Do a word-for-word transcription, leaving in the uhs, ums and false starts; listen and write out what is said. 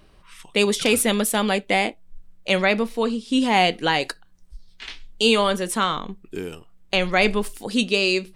They was chasing him or something like that. And right before he, he had like eons of time. Yeah. And right before he gave